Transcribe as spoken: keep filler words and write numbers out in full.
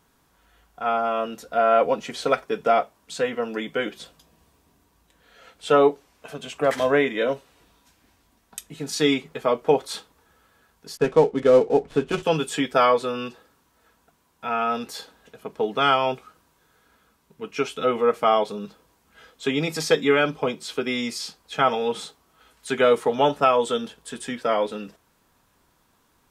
and uh, once you've selected that, save and reboot. So if I just grab my radio, you can see if I put the stick up, we go up to just under two thousand, and if I pull down, we're just over a thousand. So you need to set your endpoints for these channels to go from one thousand to two thousand.